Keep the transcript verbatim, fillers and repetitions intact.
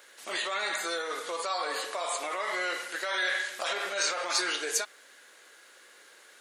În echivalență totală echipați, mă rog, pe care la fel Dumnezeu va Consiliul Județean.